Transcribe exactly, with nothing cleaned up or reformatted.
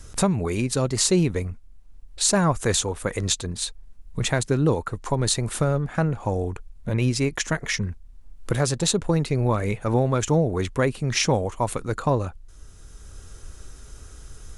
Some weeds are deceiving. Sow thistle, for instance, which has the look of promising firm handhold and easy extraction, but has a disappointing way of almost always breaking short off at the collar.